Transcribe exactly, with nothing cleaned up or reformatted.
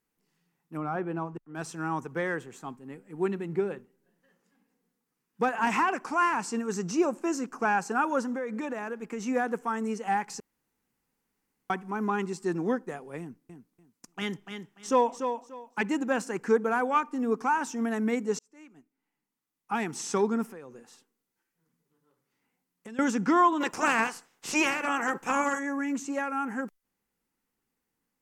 You know, I'd have been out there messing around with the bears or something. It, it wouldn't have been good. But I had a class, and it was a geophysics class, and I wasn't very good at it because you had to find these axes. My mind just didn't work that way. And, and, and so, so I did the best I could, but I walked into a classroom, and I made this statement. I am so going to fail this. And there was a girl in the class. She had on her power earrings. She had on her